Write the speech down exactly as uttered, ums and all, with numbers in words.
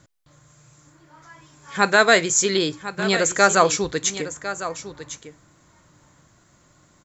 а давай веселей а мне давай рассказал веселей. шуточки